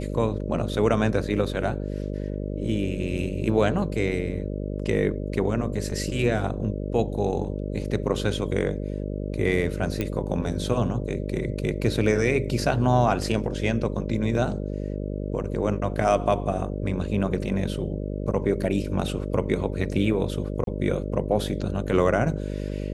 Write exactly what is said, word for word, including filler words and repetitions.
bueno, seguramente así lo será. Y, y bueno, que, que, que bueno que se siga un poco este proceso que, que Francisco comenzó, ¿no? Que, que, que, que se le dé quizás no al cien por ciento continuidad, porque bueno, cada papa me imagino que tiene su propio carisma, sus propios objetivos, sus propios propósitos, ¿no?, que lograr.